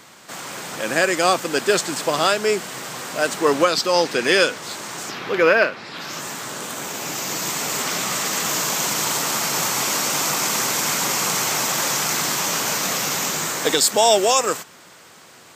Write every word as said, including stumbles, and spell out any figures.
And heading off in the distance behind me, that's where West Alton is. Look at this. Like a small waterfall.